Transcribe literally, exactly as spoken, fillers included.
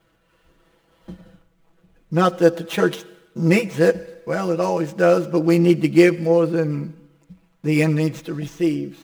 Not that the church needs it. Well, it always does, but we need to give more than the end needs to receive.